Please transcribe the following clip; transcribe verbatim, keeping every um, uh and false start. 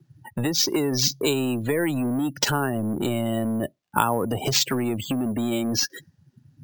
This is a very unique time in our the history of human beings.